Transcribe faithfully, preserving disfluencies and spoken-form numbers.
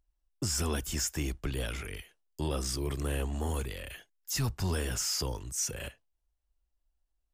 Золотистые пляжи, лазурное море, теплое солнце.